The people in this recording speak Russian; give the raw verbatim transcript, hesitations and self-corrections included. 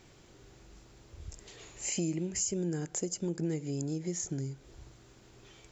фильм семнадцать мгновений весны